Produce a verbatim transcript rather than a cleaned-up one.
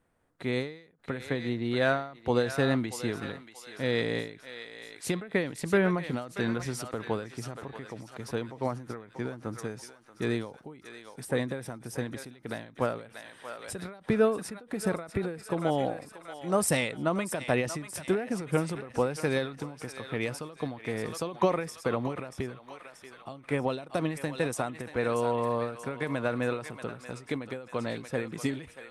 que preferiría poder ser invisible. Eh, siempre que siempre me he imaginado teniendo ese superpoder, quizá porque como que soy un poco más introvertido, entonces yo digo, uy, estaría interesante ser invisible y que nadie me pueda ver. Ser rápido, siento que ser rápido es como, no sé, no me encantaría. Si, si tuviera que escoger un superpoder sería el último que escogería, solo como que solo corres, pero muy rápido. Aunque volar también está interesante, pero creo que me da miedo las alturas, así que me quedo con el ser invisible.